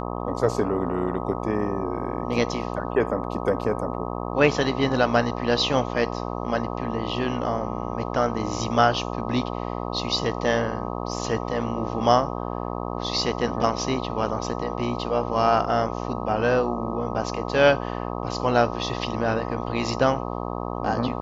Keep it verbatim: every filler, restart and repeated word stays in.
Donc ça, c'est le, le, le côté euh, négatif qui t'inquiète un, qui t'inquiète un peu. Oui, ça devient de la manipulation en fait. On manipule les jeunes en mettant des images publiques sur certains, certains mouvements, sur certaines pensées. Tu vois, dans certains pays, tu vas voir un footballeur ou un basketteur, parce qu'on l'a vu se filmer avec un président. Bah, mm-hmm. du